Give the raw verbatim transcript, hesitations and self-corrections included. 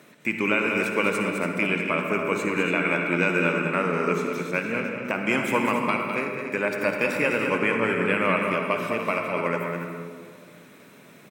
titulares de escuelas infantiles para hacer posible la gratuidad del alumnado de dos y tres años, también forman parte de la estrategia del Gobierno de Emiliano García Paje para favorecer